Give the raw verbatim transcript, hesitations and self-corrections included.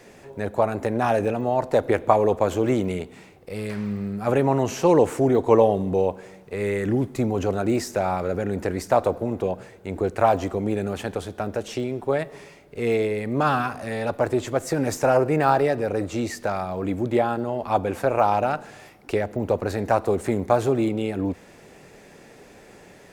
Nel quarantennale della morte a Pierpaolo Pasolini. Ehm, avremo non solo Furio Colombo, eh, l'ultimo giornalista ad averlo intervistato appunto in quel tragico millenovecentosettantacinque, eh, ma eh, la partecipazione straordinaria del regista hollywoodiano Abel Ferrara, che appunto ha presentato il film Pasolini.